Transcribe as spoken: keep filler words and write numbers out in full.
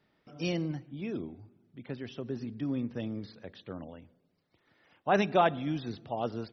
in you because you're so busy doing things externally. Well, I think God uses pauses